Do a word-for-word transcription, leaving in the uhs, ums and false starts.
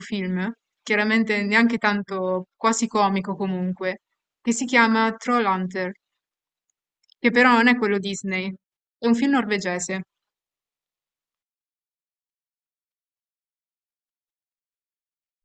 film, chiaramente neanche tanto, quasi comico comunque, che si chiama Trollhunter, che però non è quello Disney, è un film norvegese.